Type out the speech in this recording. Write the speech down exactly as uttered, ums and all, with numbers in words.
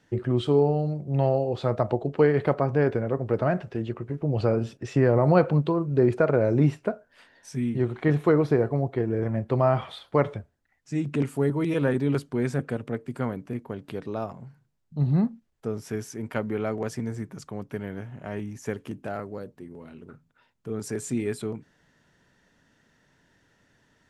Incluso no, o sea, tampoco puede, es capaz de detenerlo completamente. Entonces, yo creo que como, o sea, si si hablamos de punto de vista realista, yo Sí, creo que el fuego sería como que el elemento más fuerte. sí, que el fuego y el aire los puede sacar prácticamente de cualquier lado. Ujú. Entonces, en cambio, el agua sí necesitas como tener ahí cerquita agua de ti o algo. Entonces, sí, eso